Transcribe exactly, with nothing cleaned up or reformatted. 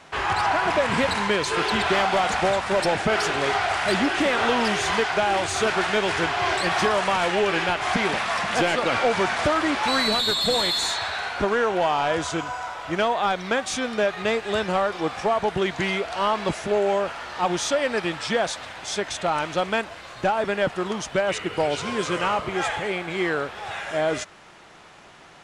Kind of been hit and miss for Keith Dambrot's ball club offensively. Hey, you can't lose Nick Dials, Cedric Middleton, and Jeremiah Wood and not feel it. That's exactly. Over thirty-three hundred points career-wise. And, you know, I mentioned that Nate Linhart would probably be on the floor. I was saying it in jest six times. I meant diving after loose basketballs. He is in obvious pain here as